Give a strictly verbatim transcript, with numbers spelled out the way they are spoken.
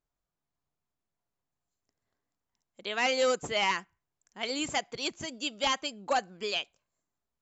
революция алиса тридцать девятый год блядь